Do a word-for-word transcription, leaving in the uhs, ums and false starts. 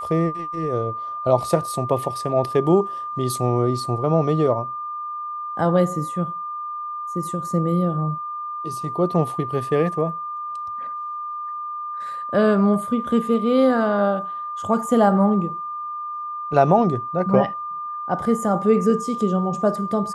frais. euh. Alors certes, ils sont pas forcément très beaux, mais ils sont, ils sont vraiment meilleurs, hein. Ah ouais, c'est sûr. C'est sûr que c'est meilleur, hein. Et c'est quoi ton fruit préféré, toi? Euh, mon fruit préféré, euh, je crois que c'est la mangue. La mangue? Ouais. D'accord. Après, c'est un peu exotique et j'en mange pas tout le temps parce